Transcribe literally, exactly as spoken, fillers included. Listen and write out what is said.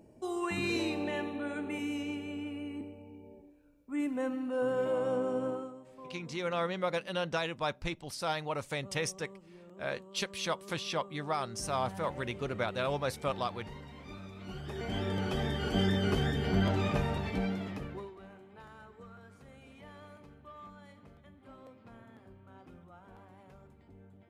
Remember me, remember. King to you, and I remember I got inundated by people saying what a fantastic uh, chip shop, fish shop you run, so I felt really good about that. I almost felt like we'd...